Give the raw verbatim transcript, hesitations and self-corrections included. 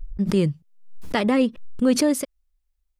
tiền. Tại đây, người chơi sẽ